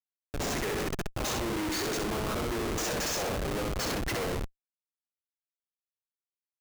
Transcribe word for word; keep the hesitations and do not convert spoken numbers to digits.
investigated possible use as a microbial insecticide for locust control.